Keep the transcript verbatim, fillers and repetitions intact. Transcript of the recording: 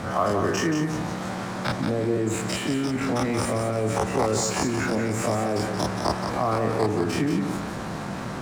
r over two, negative two twenty-five plus two twenty-five pi over two.